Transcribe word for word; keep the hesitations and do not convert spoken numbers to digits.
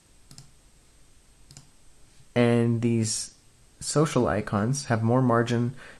And these social icons have more margin